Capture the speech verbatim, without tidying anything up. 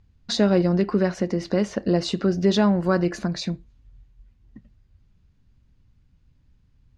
Les chercheurs ayant découvert cette espèce la supposent déjà en voie d'extinction.